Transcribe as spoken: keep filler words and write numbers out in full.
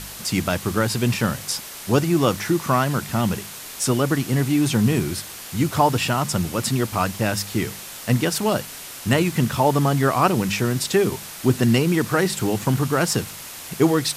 To you by Progressive Insurance. Whether you love true crime or comedy, celebrity interviews or news, you call the shots on what's in your podcast queue. And guess what? Now you can call them on your auto insurance too with the Name Your Price tool from Progressive. It works